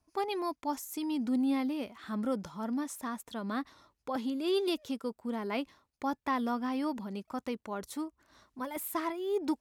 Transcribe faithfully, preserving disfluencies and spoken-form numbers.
पनि म पश्चिमी दुनियाँले हाम्रो धर्मशास्त्रमा पहिल्यै लेखिएको कुरालाई पत्ता लगायो भनी कतै पढ्छु। मलाई साह्रै दुःख